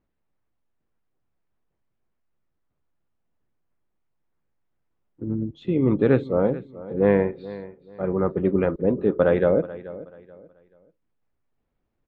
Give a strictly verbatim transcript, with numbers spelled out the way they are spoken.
Mm, sí, me interesa, ¿eh? ¿Tenés alguna película en mente para ir a ver?